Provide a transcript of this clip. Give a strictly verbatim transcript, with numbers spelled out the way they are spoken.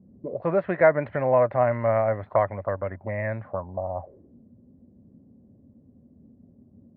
So this week I've been spending a lot of time, uh, I was talking with our buddy Dan from uh,